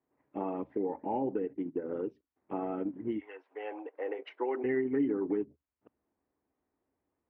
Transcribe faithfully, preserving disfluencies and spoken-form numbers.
uh, for all that he does. Um, he has been an extraordinary leader with